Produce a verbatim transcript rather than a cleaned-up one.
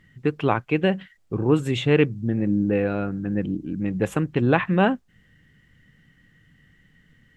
تطلع كده الرز شارب من ال من ال من دسامة اللحمة.